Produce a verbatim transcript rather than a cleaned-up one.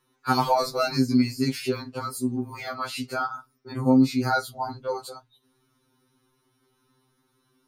Her husband is the musician Kazuo Yamashita, with whom she has one daughter.